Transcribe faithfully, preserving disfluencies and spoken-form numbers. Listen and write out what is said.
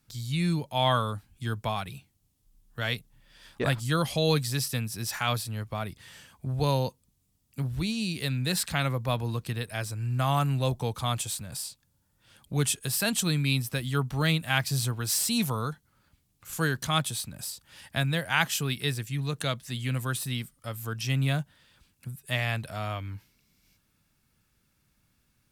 you are your body, right? Yeah. Like your whole existence is housed in your body. Well, we in this kind of a bubble look at it as a non-local consciousness, which essentially means that your brain acts as a receiver for your consciousness. And there actually is, if you look up the University of Virginia and um,